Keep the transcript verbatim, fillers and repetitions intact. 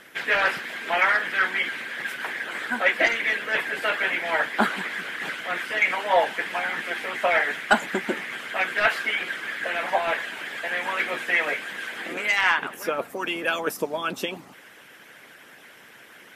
Just, my arms are weak. I can't even lift this up anymore. I'm saying hello because my arms are so tired. I'm dusty and I'm hot and I want to go sailing. Yeah. It's uh, forty-eight hours to launching.